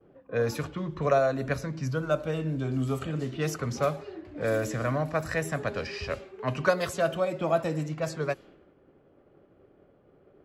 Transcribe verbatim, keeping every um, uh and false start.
Euh, surtout pour la, les personnes qui se donnent la peine de nous offrir des pièces comme ça. Euh, c'est vraiment pas très sympatoche. En tout cas, merci à toi et tu auras ta dédicace le vingt.